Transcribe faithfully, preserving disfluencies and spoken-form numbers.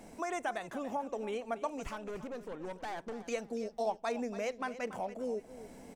ไม่ได้จะแบ่งครึ่งห้องตรงนี้มันต้องมีทางเดินที่เป็นส่วนรวมแต่ตรงเตียงกูออกไปหนึ่งเมตรมันเป็นของกู